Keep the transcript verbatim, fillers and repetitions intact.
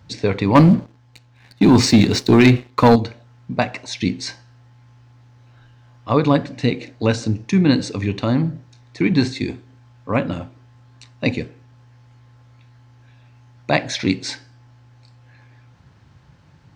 thirty-one, you will see a story called Back Streets. I would like to take less than two minutes of your time to read this to you right now. Thank you. Back Streets.